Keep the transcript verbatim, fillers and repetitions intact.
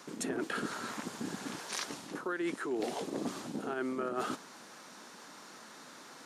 tent. Pretty cool. I'm uh,